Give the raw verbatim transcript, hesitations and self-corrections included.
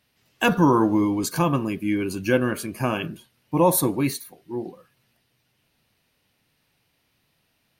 Emperor Wu was commonly viewed as a generous and kind, but also wasteful ruler.